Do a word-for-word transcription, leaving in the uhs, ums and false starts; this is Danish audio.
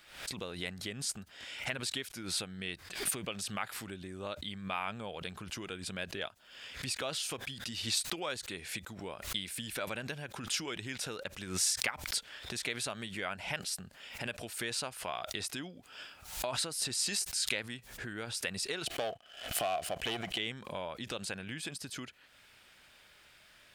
Jan Jensen. Han har beskæftiget sig med fodboldens magtfulde ledere i mange år, den kultur, der ligesom er der. Vi skal også forbi de historiske figurer i FIFA, og hvordan den her kultur i det hele taget er blevet skabt. Det skal vi sammen med Jørgen Hansen. Han er professor fra S D U. Og så til sidst skal vi høre Stanis Elsborg fra, fra Play the Game og Idrættens Analyseinstitut.